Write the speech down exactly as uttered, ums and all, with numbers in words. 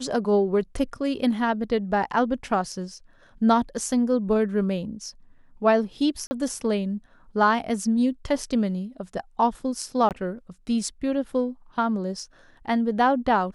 ago were thickly inhabited by albatrosses, not a single bird remains, while heaps of the slain lie as mute testimony of the awful slaughter of these beautiful, harmless, and without doubt